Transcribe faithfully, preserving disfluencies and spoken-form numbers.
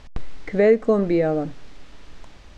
Kveðkombijava.